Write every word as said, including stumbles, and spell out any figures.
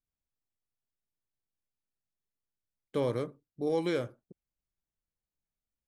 Doğru. Bu oluyor.